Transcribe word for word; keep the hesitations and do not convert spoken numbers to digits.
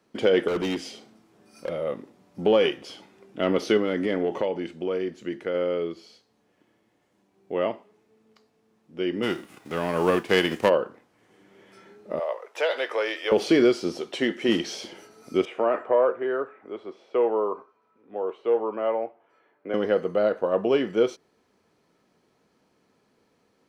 take are these uh, blades. I'm assuming, again, we'll call these blades because, well, they move. They're on a rotating part. Uh, technically, you'll see this is a two-piece. This front part here, this is silver, more silver metal, and then we have the back part. I believe this